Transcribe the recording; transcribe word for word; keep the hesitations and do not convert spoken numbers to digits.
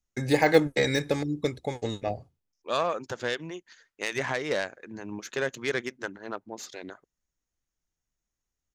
دي حاجة ان انت ممكن تكون مصنعة. اه انت فاهمني. يعني دي حقيقة ان المشكلة كبيرة جدا هنا في مصر هنا.